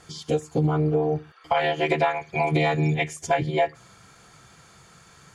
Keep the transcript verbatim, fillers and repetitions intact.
Das Kommando. Eure Gedanken werden extrahiert.